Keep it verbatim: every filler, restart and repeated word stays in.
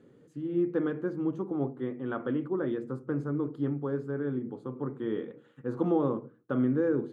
Sí, te metes mucho como que en la película y estás pensando quién puede ser el impostor porque es como también de deducción